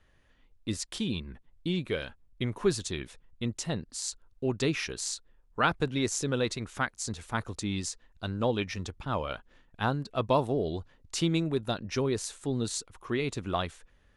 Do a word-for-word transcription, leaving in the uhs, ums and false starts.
is keen, eager, inquisitive, intense, audacious, rapidly assimilating facts into faculties and knowledge into power, and, above all, teeming with that joyous fullness of creative life